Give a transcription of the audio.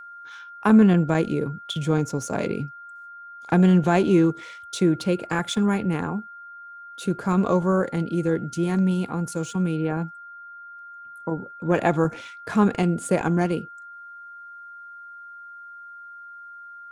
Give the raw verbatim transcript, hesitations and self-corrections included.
I'm going to invite you to join Soulciety. I'm going to invite you to take action right now, to come over and either D M me on social media or whatever, come and say, I'm ready.